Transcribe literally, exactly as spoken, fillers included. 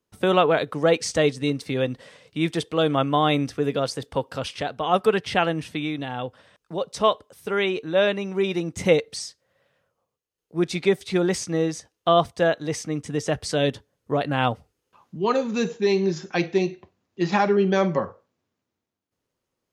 I feel like we're at a great stage of the interview, and you've just blown my mind with regards to this podcast chat. But I've got a challenge for you now. What top three learning reading tips would you give to your listeners after listening to this episode right now? One of the things I think is how to remember.